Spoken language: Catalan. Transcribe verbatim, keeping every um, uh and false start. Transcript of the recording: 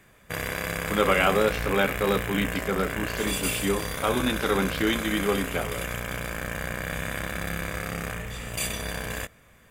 Una vegada establerta la política de clusterització, cal una intervenció individualitzada.